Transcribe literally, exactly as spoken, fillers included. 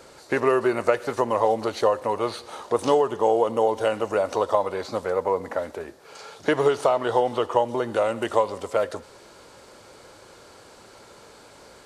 People who are being evicted from their homes at short notice with nowhere to go and no alternative rental accommodation available in the county. People whose family homes are crumbling down because of defective